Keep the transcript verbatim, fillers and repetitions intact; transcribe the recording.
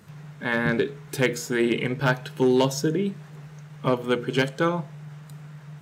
and it takes the impact velocity of the projectile